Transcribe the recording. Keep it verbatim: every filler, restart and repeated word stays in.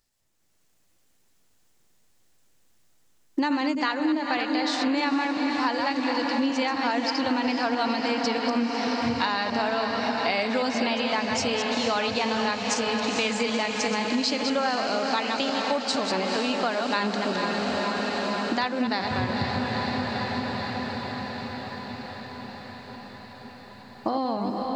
না মানে দারুণ ব্যাপার এটা শুনে আমার খুব ভালো লাগলো যে তুমি যে হার্বসগুলো মানে ধরো আমাদের যেরকম ধরো রোজমেরি লাগছে কি অরিগ্যানো লাগছে কি বেজিল লাগছে মানে তুমি সেগুলো বাড়িতেই করছো মানে তৈরি করো প্লান্টগুলো দারুণ ব্যাপার ও